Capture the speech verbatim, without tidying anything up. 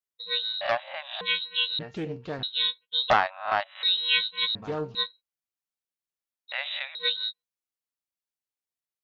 trên trang giao